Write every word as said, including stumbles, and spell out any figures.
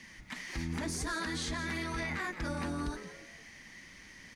The sunshine where I go.